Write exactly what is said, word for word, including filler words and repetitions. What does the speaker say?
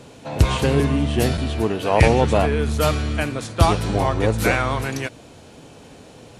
Show these Yankees what it's all about. Is up and the stock market's down and you